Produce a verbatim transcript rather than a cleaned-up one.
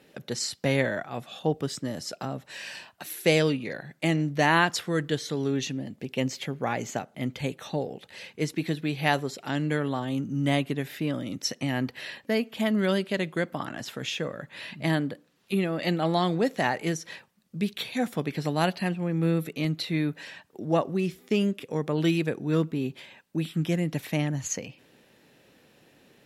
of despair, of hopelessness, of failure. And that's where disillusionment begins to rise up and take hold, is because we have those underlying negative feelings, and they can really get a grip on us for sure. And, you know, and along with that is be careful, because a lot of times when we move into what we think or believe it will be, we can get into fantasy.